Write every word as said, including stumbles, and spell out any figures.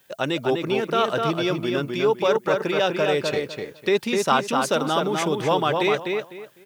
અને ગોપનીયતા અધિનિયમ વિનંતીઓ પર પ્રક્રિયા કરે છે. તેથી સાચું સરનામું શોધવા માટે